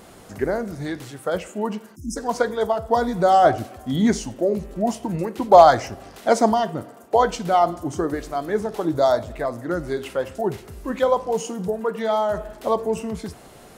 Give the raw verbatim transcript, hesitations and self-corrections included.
Grandes redes de fast food, você consegue levar qualidade, e isso com um custo muito baixo. Essa máquina pode te dar o sorvete na mesma qualidade que as grandes redes de fast food, porque ela possui bomba de ar, ela possui um sistema